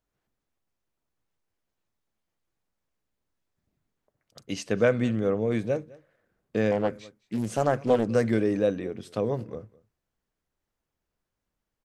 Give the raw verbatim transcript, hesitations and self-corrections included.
İşte ben bilmiyorum, o yüzden e, bak, insan haklarına göre ilerliyoruz, tamam mı?